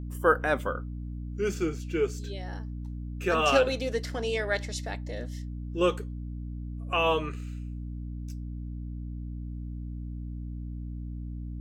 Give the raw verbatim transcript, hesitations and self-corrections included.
forever. This is just... Yeah. God. Until we do the twenty-year retrospective. Look, um...